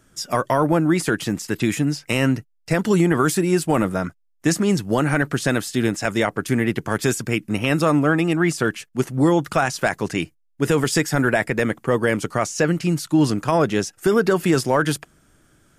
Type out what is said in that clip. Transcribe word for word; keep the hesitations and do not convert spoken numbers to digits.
are R one research institutions, and Temple University is one of them. This means one hundred percent of students have the opportunity to participate in hands-on learning and research with world-class faculty. With over six hundred academic programs across seventeen schools and colleges, Philadelphia's largest